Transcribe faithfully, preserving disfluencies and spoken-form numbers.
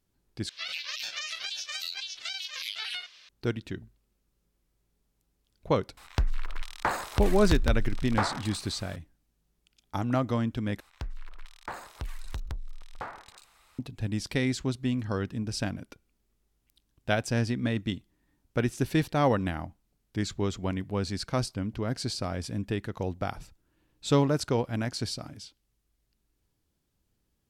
This thirty-two. Quote, what was it that Agrippinus used to say? I'm not going to make that his case was being heard in the Senate. That's as it may be, but it's the fifth hour now. This was when it was his custom to exercise and take a cold bath. So let's go and exercise.